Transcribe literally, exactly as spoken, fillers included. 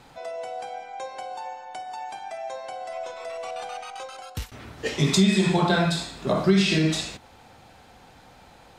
It is important to appreciate